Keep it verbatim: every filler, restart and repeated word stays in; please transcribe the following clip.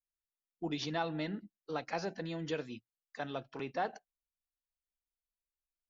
Originalment, la casa tenia un jardí, que en l'actualitat